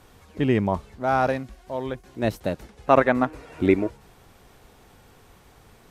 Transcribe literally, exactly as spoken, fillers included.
Ilma. Väärin. Olli. Nesteet. Tarkenna. Limu.